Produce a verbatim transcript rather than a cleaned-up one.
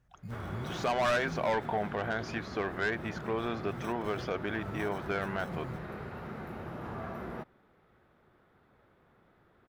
To summarize, our comprehensive survey discloses the true versatility of their method.